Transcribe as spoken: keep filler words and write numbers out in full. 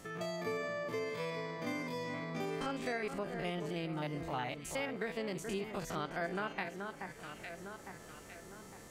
Contrary to what the band's name might imply, Sam Griffin and Steve Poisson are not act not act not act not act